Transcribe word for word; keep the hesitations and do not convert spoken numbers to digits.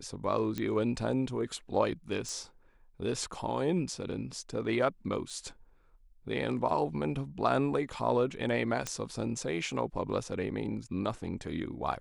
suppose you intend to exploit this, this coincidence to the utmost. The involvement of Blandley College in a mess of sensational publicity means nothing to you, I